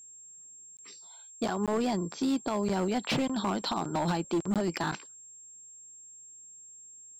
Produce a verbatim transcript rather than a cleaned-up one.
有無人知道又一村海棠路係點去㗎